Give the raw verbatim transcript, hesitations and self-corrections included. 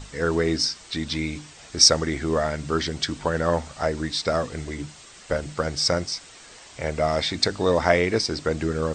Airways G G is somebody who on version two point oh I reached out and we've been friends since. And uh, she took a little hiatus, has been doing her own